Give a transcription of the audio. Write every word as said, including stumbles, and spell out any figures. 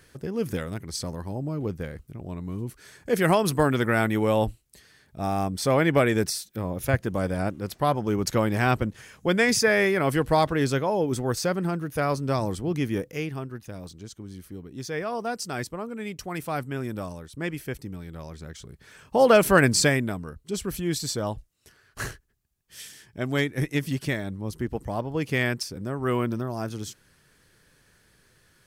But they live there. They're not going to sell their home. Why would they? They don't want to move. If your home's burned to the ground, you will. Um, so anybody that's you know, affected by that, that's probably what's going to happen. When they say, you know, if your property is like, oh, it was worth seven hundred thousand dollars, we'll give you eight hundred thousand dollars just because you feel. But you say, oh, that's nice, but I'm going to need twenty-five million dollars, maybe fifty million dollars actually. Hold out for an insane number. Just refuse to sell. And wait if you can. Most people probably can't, and they're ruined, and their lives are just